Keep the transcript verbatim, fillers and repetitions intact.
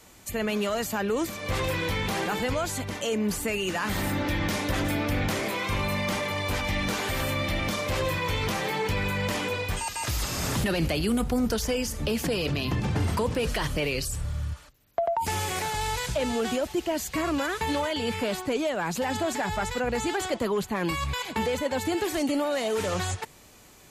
extremeño de salud. Lo hacemos enseguida. noventa y uno punto seis F M. COPE Cáceres. En Multiópticas Karma no eliges, te llevas las dos gafas progresivas que te gustan. Desde doscientos veintinueve euros.